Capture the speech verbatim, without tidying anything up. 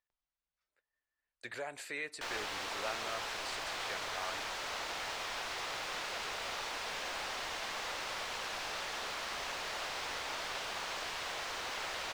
The Grand Theatre building is a landmark for the city of Shanghai.